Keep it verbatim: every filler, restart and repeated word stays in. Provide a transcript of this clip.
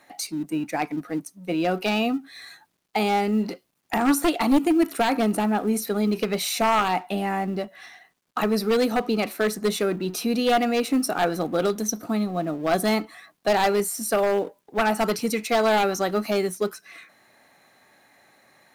to the Dragon Prince video game. And honestly, anything with dragons, I'm at least willing to give a shot. And I was really hoping at first that the show would be two D animation, so I was a little disappointed when it wasn't. But I was so, when I saw the teaser trailer, I was like, okay, this looks